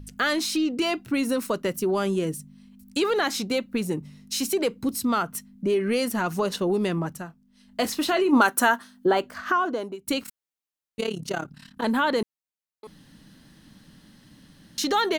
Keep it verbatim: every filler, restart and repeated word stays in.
and she dey prison for thirty-one years. Even as she dey prison, she still dey put mouth, dey raise her voice for women matter, especially matter like how dem dey take wear hijab and how dem. She don dey